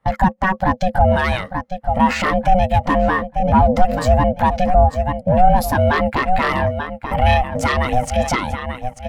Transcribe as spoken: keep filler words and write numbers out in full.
कलकत्ता प्रतिको माया र शान्ति निकेतनमा बौद्धिक जीवन प्रतिको न्यून सम्मानका कारण रे जान हिचकिचाए।